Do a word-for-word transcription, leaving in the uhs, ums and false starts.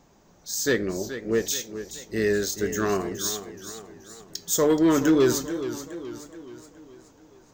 signal, which is the drums. So what we're going to do is